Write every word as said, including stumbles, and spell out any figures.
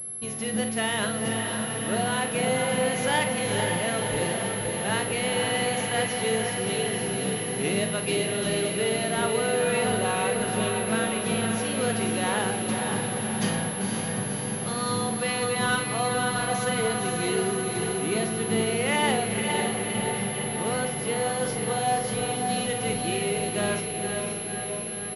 To the town, well I guess I can't help it, I guess that's just me. If I get a little bit I worry a lot, cause when you finally can't see what you got. Oh baby, I'm all I said to you yesterday afternoon was just what you needed to hear, cause